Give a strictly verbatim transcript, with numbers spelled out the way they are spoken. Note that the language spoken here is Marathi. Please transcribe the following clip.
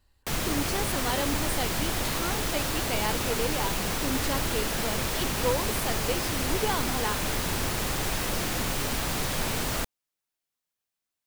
तुमच्या समारंभासाठी छानपैकी तयार केलेल्या तुमच्या केकवर एक गोड संदेश लिहू द्या आम्हाला.